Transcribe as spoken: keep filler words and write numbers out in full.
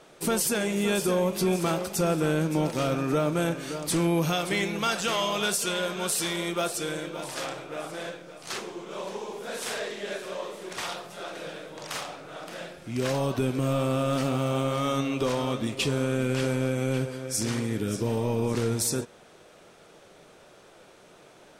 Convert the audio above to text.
سید و تو مقتل مقرمه، تو همین مجالس مصیبت مقرمه. یاد من دادی که زیر بار ست